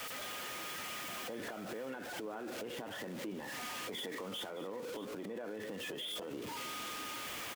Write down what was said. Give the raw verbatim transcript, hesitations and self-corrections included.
El campeón actual es Argentina, que se consagró por primera vez en su historia.